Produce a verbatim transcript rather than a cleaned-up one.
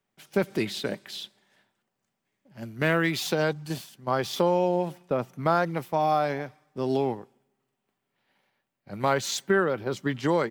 fifty-six. And Mary said, my soul doth magnify the Lord, and my spirit has rejoiced